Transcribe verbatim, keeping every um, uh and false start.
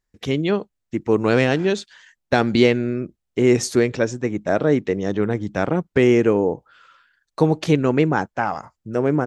Pequeño, tipo nueve años, también eh, estuve en clases de guitarra y tenía yo una guitarra, pero como que no me mataba, no me